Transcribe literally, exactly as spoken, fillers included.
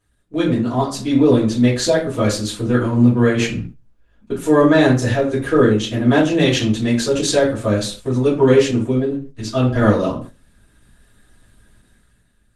Women ought to be willing to make sacrifices for their own liberation. But for a man to have the courage and imagination to make such a sacrifice for the liberation of women is unparalleled.